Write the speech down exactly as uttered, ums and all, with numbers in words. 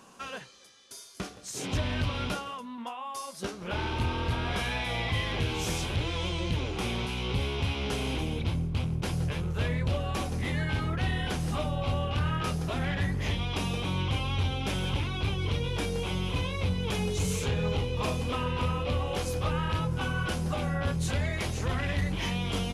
Stamina multiplies. And they were beautiful, I think. Silver models by my thirteen drink.